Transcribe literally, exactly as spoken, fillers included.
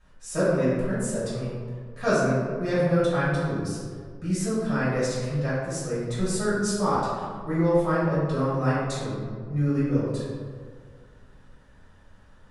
Suddenly the prince said to me, "Cousin, we have no time to lose. Be so kind as to conduct this lady to a certain spot where you will find a dome-like tomb, newly built.